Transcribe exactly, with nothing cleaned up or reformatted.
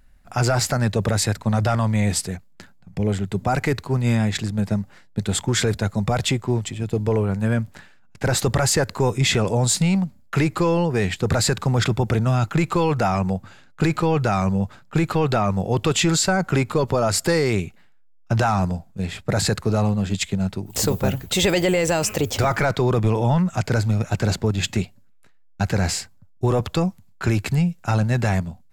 a zastane to prasiatko na danom mieste. Položili tú parketku, nie, a išli sme tam, sme to skúšali v takom parčíku, či čo to bolo, ja neviem. A teraz to prasiatko, išiel on s ním, klikol, vieš, to prasiatko mu išlo popri nohách, klikol, dál mu, klikol, dál mu, klikol, dál mu, otočil sa, klikol, povedal stay a dál mu, vieš, prasiatko dalo nožičky na tú. Super, čiže vedeli aj zaostriť. Dvakrát to urobil on a teraz, mi, a teraz pôjdeš ty. A teraz urob to, klikni, ale nedaj mu.